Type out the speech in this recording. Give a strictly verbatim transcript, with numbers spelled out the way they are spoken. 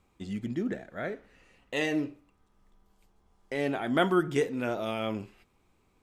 You can do that, right? And and I remember getting a um